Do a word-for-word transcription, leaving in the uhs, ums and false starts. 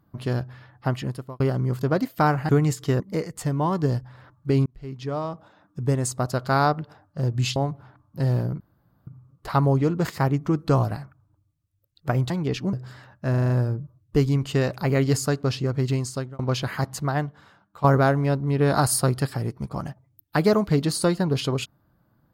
که همچین اتفاقی هم میفته، ولی فرهنگ نیست که اعتماد به این پیجا به نسبت قبل بیشتر تمایل به خرید رو دارن و این تنگش اون بگیم که اگر یه سایت باشه یا پیج اینستاگرام باشه حتما کاربر میاد میره از سایت خرید میکنه. اگر اون پیج سایت هم داشته باشه